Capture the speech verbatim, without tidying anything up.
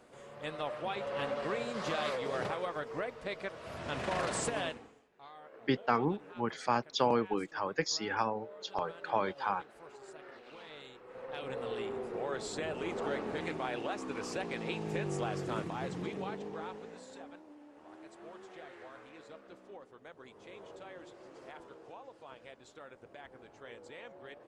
in the white and green Jaguar. However, Greg Pickett and Forrest said, 別等沒法再回頭的時候才慨嘆。Out in the lead. Forrest said leads Greg Pickett by less than a second, eight tenths last time by. As we watch Graf in the seven, Rocket Sports Jaguar, he is up to fourth. Remember, he changed tires after qualifying, had to start at the back of the Trans Am grid.